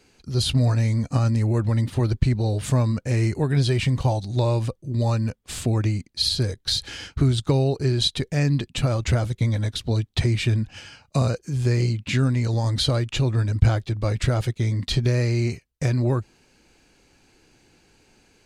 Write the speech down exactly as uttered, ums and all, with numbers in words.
this morning on the award-winning For the People from a organization called Love one forty-six, whose goal is to end child trafficking and exploitation. Uh, they journey alongside children impacted by trafficking today and work